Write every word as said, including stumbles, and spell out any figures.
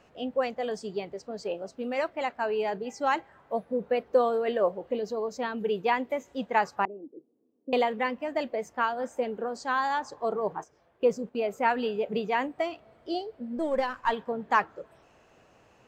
en cuenta los siguientes consejos. Primero, que la cavidad visual ocupe todo el ojo, que los ojos sean brillantes y transparentes, que las branquias del pescado estén rosadas o rojas, que su piel sea brillante y dura al contacto.